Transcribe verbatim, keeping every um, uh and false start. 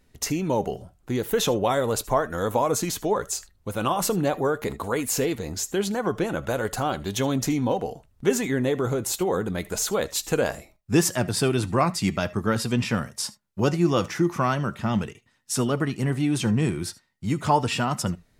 T-Mobile, the official wireless partner of Odyssey Sports. With an awesome network and great savings, there's never been a better time to join T-Mobile. Visit your neighborhood store to make the switch today. This episode is brought to you by Progressive Insurance. Whether you love true crime or comedy, celebrity interviews or news, you call the shots on